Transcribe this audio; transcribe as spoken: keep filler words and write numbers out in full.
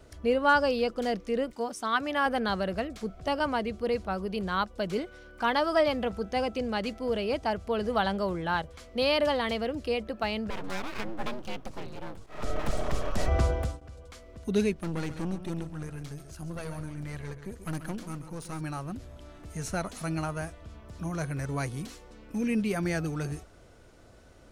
நிர்வாக இயக்குனர் திரு கோ சாமிநாதன் அவர்கள் புத்தக மதிப்புரை பகுதி நாற்பதில் கனவுகள் என்ற புத்தகத்தின் மதிப்பு உரையை தற்பொழுது வழங்க உள்ளார். நேயர்கள் அனைவரும் கேட்டு பயன்பெறுமாறு அன்புடன் கேட்டுக்கொள்கிறோம். புதுகை பண்பலை தொண்ணூற்றி ஒன்று புள்ளி இரண்டு சமுதாய வானொலி நேயர்களுக்கு வணக்கம். நான் கோ சாமிநாதன், எஸ் ஆர் அரங்கநாத நூலக நிர்வாகி. நூலின்றி அமையாது உலகு